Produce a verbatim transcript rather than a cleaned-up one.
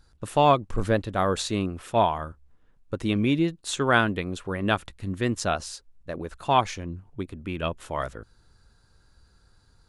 The fog prevented our seeing far, but the immediate surroundings were enough to convince us that with caution we could beat up farther.